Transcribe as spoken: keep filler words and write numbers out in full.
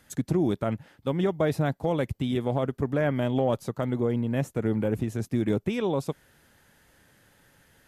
skulle tro, utan de jobbar i sådana här kollektiv, och har du problem med en låt så kan du gå in i nästa rum där det finns en studio till, och så